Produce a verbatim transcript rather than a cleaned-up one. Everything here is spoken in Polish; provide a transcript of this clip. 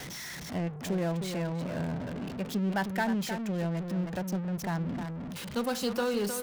czują się, jakimi matkami się czują, jakimi pracownikami. No właśnie to jest